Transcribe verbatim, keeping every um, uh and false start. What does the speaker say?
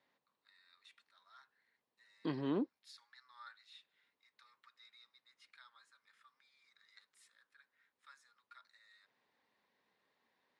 é, hospitalar é, uhum. são menores, então eu poderia me dedicar mais à minha família e etcétera, fazendo... É...